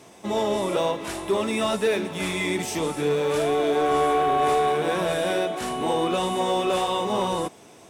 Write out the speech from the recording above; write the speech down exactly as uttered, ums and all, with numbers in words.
مولا دنیا دلگیر شده، مولا مولا مولا